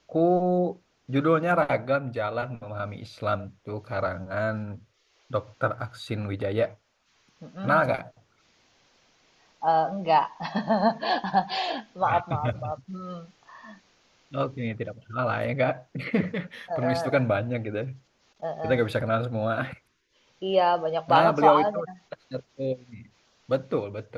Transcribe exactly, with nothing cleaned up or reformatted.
Ku judulnya Ragam Jalan Memahami Islam tuh karangan dokter Aksin Wijaya. Kenal Mm-mm. gak? Eh, enggak. Maaf, maaf, maaf. Hmm. Oke, tidak masalah lah ya kak. Eh, Penulis itu kan eh, banyak gitu. eh, Kita eh. nggak bisa kenal semua. Iya, banyak Nah, banget beliau itu soalnya. satu, betul betul.